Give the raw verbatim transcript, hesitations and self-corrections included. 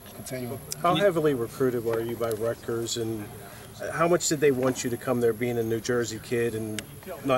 continuing. How heavily recruited were you by Rutgers, and how much did they want you to come there, being a New Jersey kid and not